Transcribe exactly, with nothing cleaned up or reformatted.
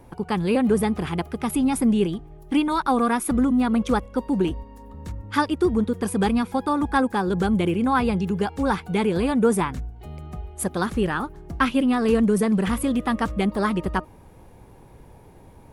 dilakukan Leon Dozan terhadap kekasihnya sendiri, Rino Aurora sebelumnya mencuat ke publik. Hal itu buntut tersebarnya foto luka-luka lebam dari Rinoa yang diduga ulah dari Leon Dozan. Setelah viral, akhirnya Leon Dozan berhasil ditangkap dan telah ditetapkan